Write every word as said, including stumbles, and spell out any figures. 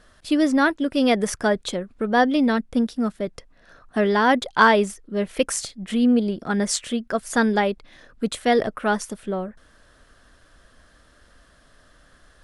She was not looking at the sculpture, probably not thinking of it. Her large eyes were fixed dreamily on a streak of sunlight which fell across the floor.